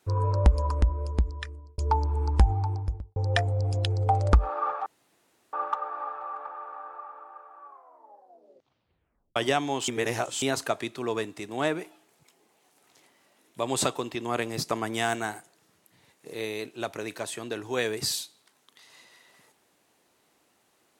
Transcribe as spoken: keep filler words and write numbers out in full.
Vayamos a Jeremías capítulo veintinueve. Vamos a continuar en esta mañana eh, la predicación del jueves.